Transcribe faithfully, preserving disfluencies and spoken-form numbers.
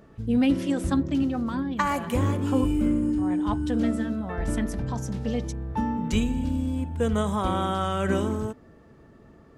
You may feel something in your mind, I got hope you. Or an optimism or a sense of possibility. Deep in the heart of